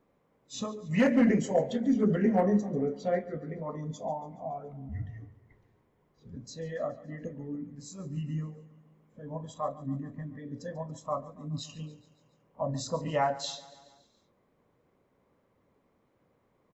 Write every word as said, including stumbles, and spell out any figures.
So we are building, so object is we're building audience on the website, we're building audience on uh, YouTube. So let's say I create a goal, this is a video. If I want to start the video campaign, let's say I want to start with in-stream or discovery ads.